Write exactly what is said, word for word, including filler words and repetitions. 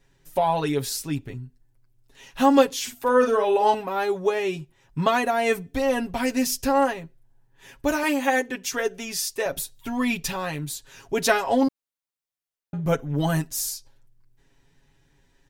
folly of sleeping. How much further along my way might I have been by this time? But I had to tread these steps three times, which I only but once.